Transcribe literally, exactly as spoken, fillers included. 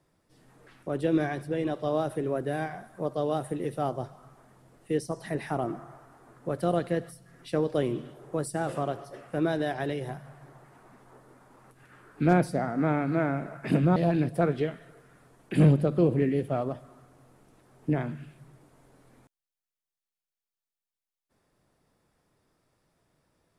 وجمعت بين طواف الوداع وطواف الإفاضة في سطح الحرم وتركت شوطين وسافرت، فماذا عليها؟ ما سعى ما ما ما لأنها ترجع وتطوف للإفاضة. نعم.